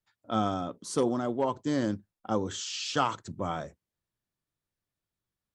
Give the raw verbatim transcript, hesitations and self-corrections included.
Uh, so when I walked in, I was shocked by